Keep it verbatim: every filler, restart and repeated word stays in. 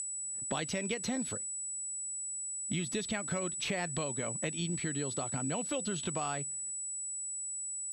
Buy ten, get ten free. Use discount code CHADBOGO at Eden Pure Deals dot com. No filters to buy.